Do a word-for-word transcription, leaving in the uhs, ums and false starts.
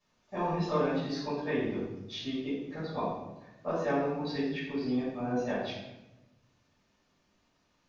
É um restaurante descontraído, chique e casual, baseado no conceito de cozinha pan-asiática.